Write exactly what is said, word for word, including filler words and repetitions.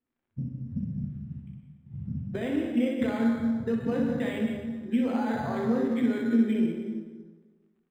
When they count the first time, you are almost sure to win.